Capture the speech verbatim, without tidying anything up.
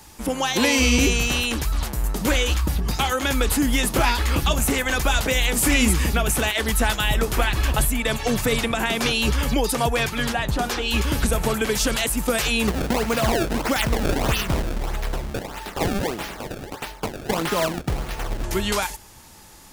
From Whiteley. Wait, I remember two years back, I was hearing about bare M Cs. Now it's like every time I look back, I see them all fading behind me. More time I wear blue like Chun-Li, cause I'm from Lewisham, S E thirteen. Home with a whole grind on the beat. Gone, gone. Where you at?